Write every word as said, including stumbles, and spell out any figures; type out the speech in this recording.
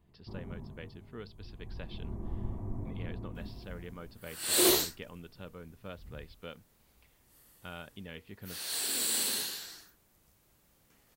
to stay motivated through a specific session. You know, it's not necessarily a motivator to get on the turbo in the first place, but uh, you know, if you're kind of